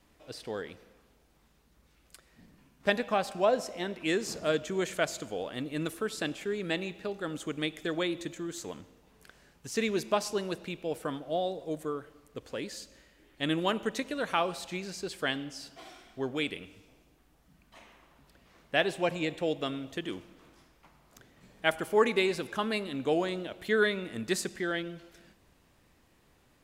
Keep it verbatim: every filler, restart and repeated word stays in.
a story. Pentecost was and is a Jewish festival, and in the first century, many pilgrims would make their way to Jerusalem. The city was bustling with people from all over the place, and in one particular house, Jesus' friends were waiting. That is what he had told them to do. After forty days of coming and going, appearing and disappearing,